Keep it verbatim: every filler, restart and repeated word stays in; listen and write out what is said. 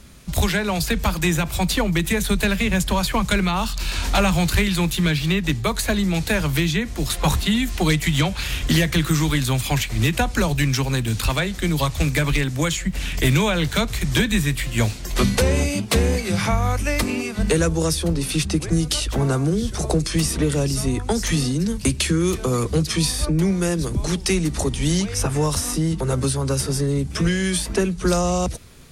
Projet lancé par des apprentis en B T S hôtellerie-restauration à Colmar. À la rentrée, ils ont imaginé des box alimentaires végé pour sportives, pour étudiants. Il y a quelques jours, ils ont franchi une étape lors d'une journée de travail que nous racontent Gabriel Boischu et Noah Alcock, deux des étudiants. Élaboration des fiches techniques en amont pour qu'on puisse les réaliser en cuisine et que euh, on puisse nous-mêmes goûter les produits, savoir si on a besoin d'assaisonner plus tel plat.